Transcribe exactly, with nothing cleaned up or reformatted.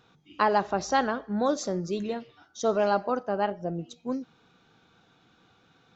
A la façana, molt senzilla, s'obre la porta d'arc de mig punt.